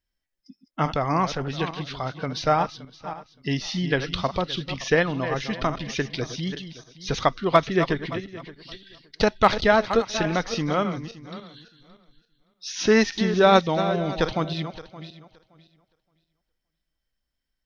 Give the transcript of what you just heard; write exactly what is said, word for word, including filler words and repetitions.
un par un, ça veut dire qu'il fera comme ça, et ici il n'ajoutera pas de sous-pixel, on aura juste un pixel classique, ça sera plus rapide à calculer. quatre par quatre, c'est le maximum, c'est ce qu'il y a dans quatre-vingt-dix-huit